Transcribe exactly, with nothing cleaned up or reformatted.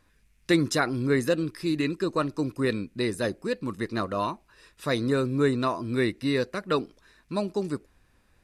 Tình trạng người dân khi đến cơ quan công quyền để giải quyết một việc nào đó phải nhờ người nọ người kia tác động, mong công việc